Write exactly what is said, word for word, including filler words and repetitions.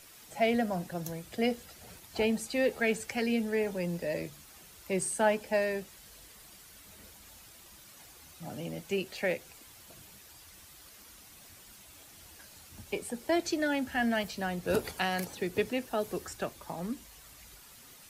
Taylor Montgomery Clift, James Stewart, Grace Kelly in Rear Window. Here's Psycho, Marlene Dietrich. It's a thirty-nine pounds ninety-nine book, and through bibliophile books dot com.